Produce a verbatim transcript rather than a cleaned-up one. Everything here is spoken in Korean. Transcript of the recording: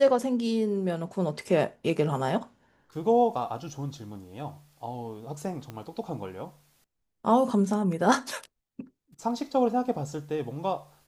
문제가 생기면 그건 어떻게 얘기를 하나요? 그거가 아주 좋은 질문이에요. 어우, 학생 정말 똑똑한 걸요. 아우, 감사합니다. 상식적으로 생각해 봤을 때 뭔가